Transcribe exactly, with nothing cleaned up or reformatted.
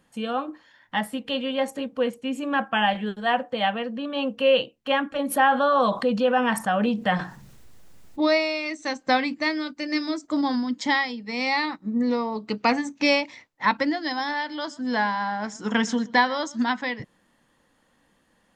Así que yo ya estoy puestísima para ayudarte. A ver, dime en qué, qué han pensado o qué llevan hasta ahorita. Pues hasta ahorita no tenemos como mucha idea. Lo que pasa es que apenas me van a dar los, los resultados, Mafer.